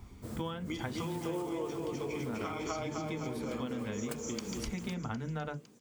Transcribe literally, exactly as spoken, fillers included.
또한 자신이 살고 있는 개국 나라 미국의 모습과는 달리 세계 많은 나라